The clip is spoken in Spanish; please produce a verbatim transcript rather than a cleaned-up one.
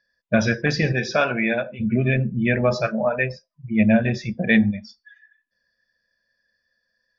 Las especies de "Salvia" incluyen hierbas anuales, bienales y perennes.